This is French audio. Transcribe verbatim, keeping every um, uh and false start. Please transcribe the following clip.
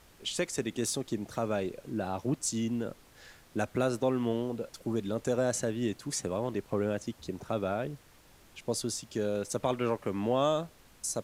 Je sais que c'est des questions qui me travaillent. La routine, la place dans le monde, trouver de l'intérêt à sa vie et tout, c'est vraiment des problématiques qui me travaillent. Je pense aussi que ça parle de gens comme moi, ça